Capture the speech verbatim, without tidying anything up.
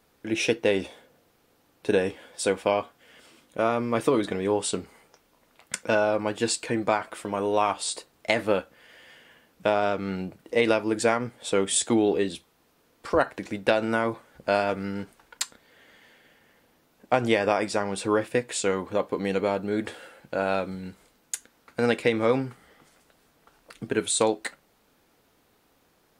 really shit day today so far. Um, I thought it was going to be awesome. Um, I just came back from my last ever um, A-level exam, so school is practically done now. Um, and yeah, that exam was horrific, so that put me in a bad mood. Um, and then I came home, a bit of a sulk.